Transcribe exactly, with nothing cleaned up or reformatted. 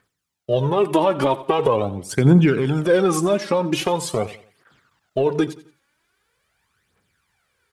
Onlar daha gaddar davrandı. Senin diyor elinde en azından şu an bir şans var. Oradaki